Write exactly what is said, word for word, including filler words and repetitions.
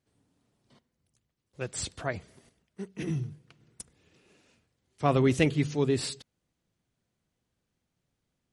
Let's pray. Father, we thank you for this